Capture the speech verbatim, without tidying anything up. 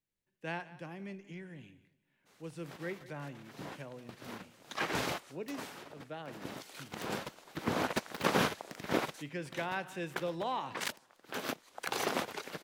That diamond earring was of great value to Kelly and to me. What is of value to you? Because God says the lost